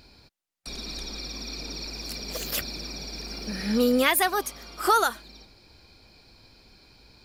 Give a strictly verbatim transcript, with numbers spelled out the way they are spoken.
Меня зовут Холо.